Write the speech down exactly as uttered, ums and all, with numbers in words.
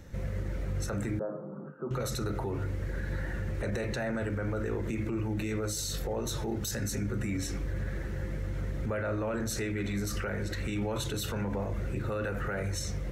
something that took us to the core. At that time, I remember there were people who gave us false hopes and sympathies. But our Lord and Savior Jesus Christ, He watched us from above. He heard our cries.